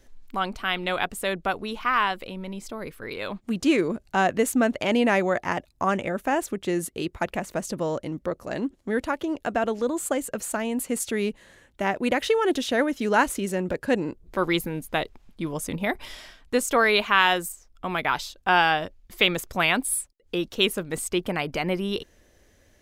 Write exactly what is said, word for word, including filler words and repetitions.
long time, no episode, but we have a mini story for you. We do. Uh, this month, Annie and I were at On Air Fest, which is a podcast festival in Brooklyn. We were talking about a little slice of science history that we'd actually wanted to share with you last season, but couldn't. For reasons that you will soon hear. This story has, oh my gosh, uh, famous plants, a case of mistaken identity,